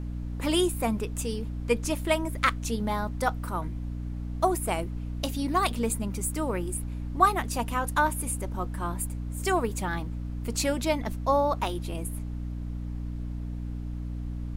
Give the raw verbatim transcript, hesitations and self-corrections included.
please send it to the giflings at gmail dot com. Also, if you like listening to stories, why not check out our sister podcast, Storytime, for children of all ages.